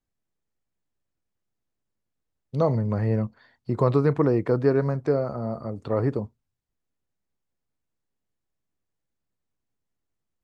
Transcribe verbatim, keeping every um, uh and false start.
No, me imagino. ¿Y cuánto tiempo le dedicas diariamente a- a- al trabajito?